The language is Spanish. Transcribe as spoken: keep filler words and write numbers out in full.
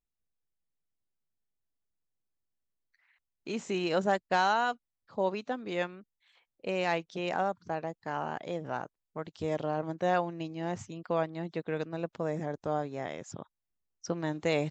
Y sí, o sea, cada hobby también eh, hay que adaptar a cada edad, porque realmente a un niño de cinco años yo creo que no le podés dar todavía eso. Su mente es